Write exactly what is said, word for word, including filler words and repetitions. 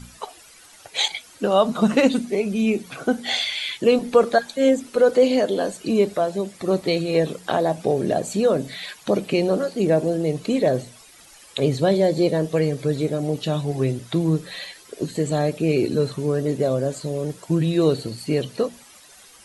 No va a poder seguir. Lo importante es protegerlas y de paso proteger a la población, porque no nos digamos mentiras. Eso allá llegan, por ejemplo, llega mucha juventud. Usted sabe que los jóvenes de ahora son curiosos, ¿cierto?